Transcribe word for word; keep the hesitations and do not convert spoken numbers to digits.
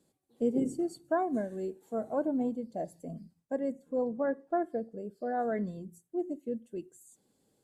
It is used primarily for automated testing, but it will work perfectly for our needs with a few tweaks.